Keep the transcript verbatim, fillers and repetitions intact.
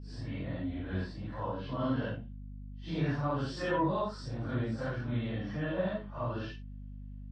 C N University College London. She has published several books, including Social Media in Trinidad, published